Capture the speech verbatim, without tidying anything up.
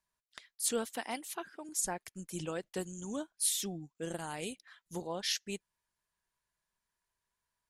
Zur Vereinfachung sagten die Leute nur "Su Rai", woraus später